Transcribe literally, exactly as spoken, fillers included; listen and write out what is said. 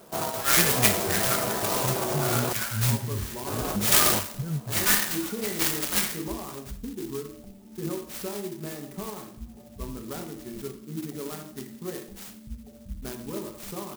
You can in future lives to the group to help save mankind from the ravages of intergalactic threats. Manuela signed.